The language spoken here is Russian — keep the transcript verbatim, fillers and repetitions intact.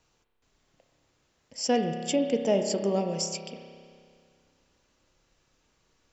салют чем питаются головастики